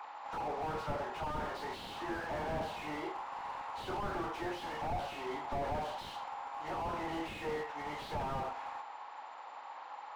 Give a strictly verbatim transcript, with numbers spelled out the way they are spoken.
Couple words on your tongue. It's a sheer N S G, similar to a Gibson S G, but it has its own unique shape, unique sound.